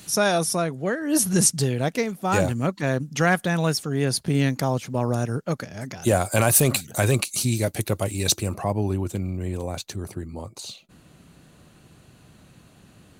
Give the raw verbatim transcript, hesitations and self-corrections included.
say, I was like, where is this dude? I can't find yeah. him. Okay. Draft analyst for E S P N, college football writer. Okay, I got it. Yeah, and I think I think he got picked up by E S P N probably within maybe the last two or three months.